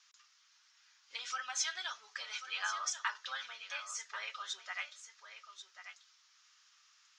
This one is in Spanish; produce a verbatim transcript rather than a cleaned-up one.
La información de los buques desplegados actualmente se puede consultar aquí.